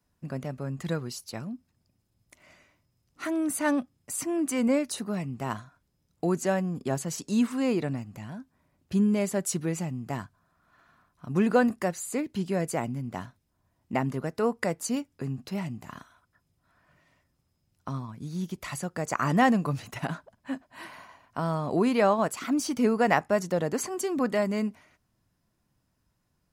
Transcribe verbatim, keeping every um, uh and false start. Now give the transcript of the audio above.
건데 한번 들어보시죠. 항상 승진을 추구한다. 오전 여섯 시 이후에 일어난다. 빚내서 집을 산다. 물건값을 비교하지 않는다. 남들과 똑같이 은퇴한다. 어, 이 다섯 가지 안 하는 겁니다. 어, 오히려 잠시 대우가 나빠지더라도 승진보다는